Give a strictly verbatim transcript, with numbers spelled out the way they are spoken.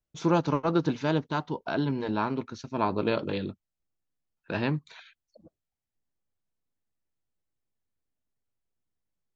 سرعة ردة الفعل بتاعته أقل من اللي عنده الكثافة العضلية قليلة. فاهم؟